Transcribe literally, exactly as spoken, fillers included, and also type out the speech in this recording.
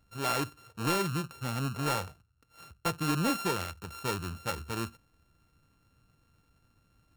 life where you can grow. But the initial act of saving faith, that is,